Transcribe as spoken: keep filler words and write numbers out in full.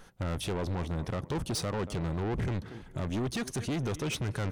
все возможные трактовки Сорокина. Но, в общем, в его текстах есть достаточно